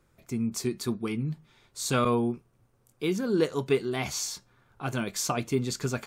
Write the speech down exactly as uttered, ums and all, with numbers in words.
expecting to, to win. So it is a little bit less, I don't know, exciting just because I